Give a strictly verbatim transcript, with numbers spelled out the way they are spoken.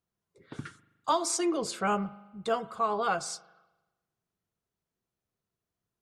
All singles from Don't Call Us.